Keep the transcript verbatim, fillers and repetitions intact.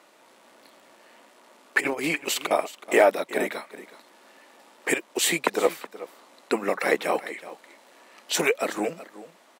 फिर वही उसका इरादा करेगा, फिर उसी की तरफ तुम लौटाए जाओगे। सूरह अर-रूम